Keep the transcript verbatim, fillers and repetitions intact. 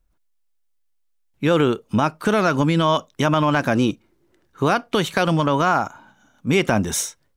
夜、真っ暗なゴミの山の中にふわっと光るものが見えたんです。